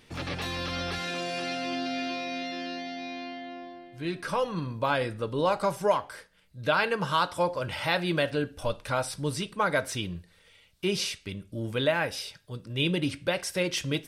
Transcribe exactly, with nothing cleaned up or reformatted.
Willkommen bei The Block of Rock, deinem Hardrock- und Heavy-Metal-Podcast-Musikmagazin. Ich bin Uwe Lerch und nehme dich backstage mit